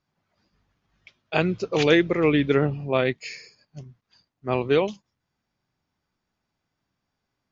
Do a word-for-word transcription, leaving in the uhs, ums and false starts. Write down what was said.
And a Labour leader like Melville?